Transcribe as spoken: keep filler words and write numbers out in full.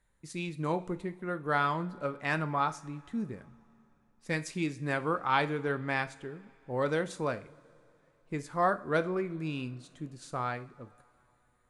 He sees no particular grounds of animosity to them, since he is never either their master or their slave. His heart readily leans to the side of God.